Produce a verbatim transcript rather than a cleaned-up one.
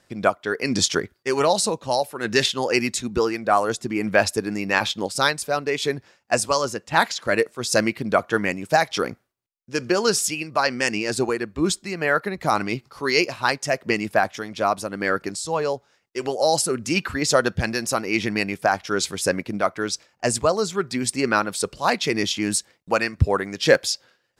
semiconductor industry. It would also call for an additional eighty-two billion dollars to be invested in the National Science Foundation, as well as a tax credit for semiconductor manufacturing. The bill is seen by many as a way to boost the American economy, create high-tech manufacturing jobs on American soil. It will also decrease our dependence on Asian manufacturers for semiconductors, as well as reduce the amount of supply chain issues when importing the chips.